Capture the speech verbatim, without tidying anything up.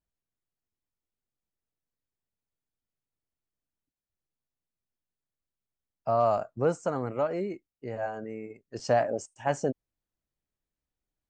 اه بص، انا من رايي يعني شا... بس حاسس